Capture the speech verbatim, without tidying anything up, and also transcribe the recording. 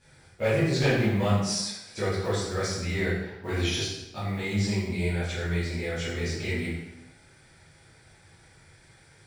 But I think there's going to be months throughout the course of the rest of the year where there's just amazing game after amazing game after amazing game. You